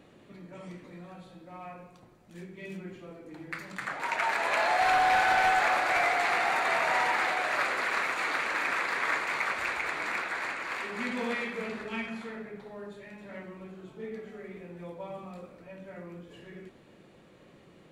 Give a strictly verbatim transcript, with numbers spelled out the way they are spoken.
Between come between us and God. Newt Gingrich, let it be here. If you believe that the Ninth Circuit Court's anti-religious bigotry and the Obama anti-religious bigotry